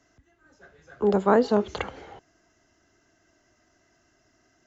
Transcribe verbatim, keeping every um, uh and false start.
давай завтра